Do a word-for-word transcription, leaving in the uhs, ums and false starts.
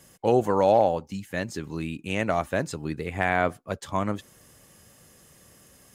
overall, defensively and offensively, they have a ton of